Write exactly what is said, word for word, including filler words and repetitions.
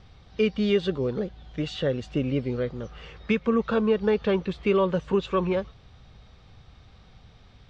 eighty years ago, and like this child is still living right now. People who come here at night trying to steal all the fruits from here.